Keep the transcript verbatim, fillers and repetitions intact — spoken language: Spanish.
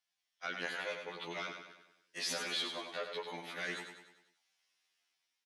Al viajar a Portugal, establece contacto con Fray